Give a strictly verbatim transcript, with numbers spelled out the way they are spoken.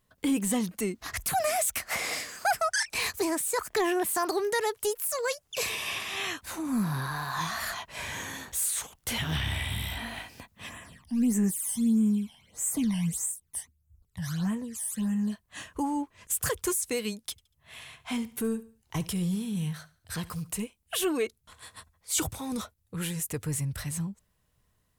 Exalté. Tounesque. Bien sûr que j'ai le syndrome de la petite souris. Souterraine. Mais aussi céleste, ras le sol ou stratosphérique. Elle peut accueillir, raconter, jouer, surprendre ou juste poser une présence.